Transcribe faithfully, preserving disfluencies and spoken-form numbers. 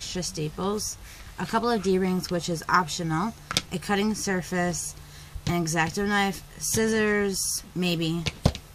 extra staples, a couple of D-rings, which is optional, a cutting surface, an X-Acto knife, scissors, maybe,